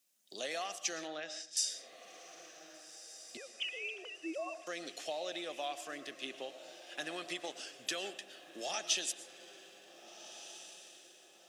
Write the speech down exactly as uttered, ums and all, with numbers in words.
Lay off journalists. Bring the quality of offering to people. And then when people don't watch as